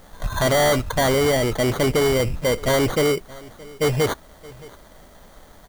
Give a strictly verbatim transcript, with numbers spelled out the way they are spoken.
Harad Kali and consulting with the council in his